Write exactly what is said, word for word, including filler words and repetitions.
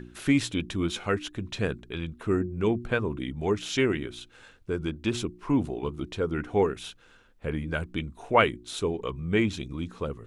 feasted to his heart's content and incurred no penalty more serious than the disapproval of the tethered horse, had he not been quite so amazingly clever.